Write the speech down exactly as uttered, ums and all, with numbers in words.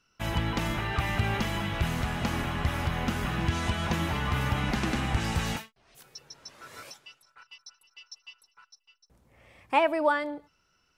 Hey everyone!